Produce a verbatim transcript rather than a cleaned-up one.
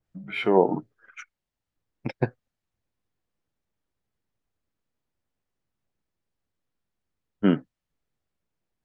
Bir şey oldu. Hı.